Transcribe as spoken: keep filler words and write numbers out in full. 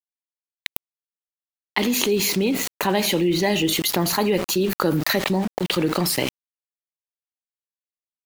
Alice Leigh Smith travaille sur l'usage de substances radioactives comme traitement contre le cancer.